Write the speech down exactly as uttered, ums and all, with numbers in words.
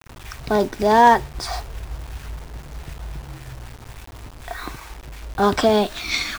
Like that. Okay,